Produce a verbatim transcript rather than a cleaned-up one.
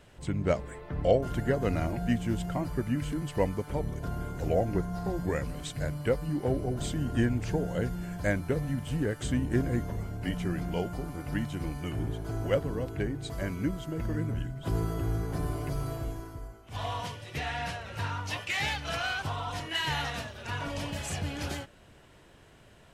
Valley. All Together Now features contributions from the public, along with programmers at W O O C in Troy and W G X C in Acre, featuring local and regional news, weather updates, and newsmaker interviews. All together now. Together now.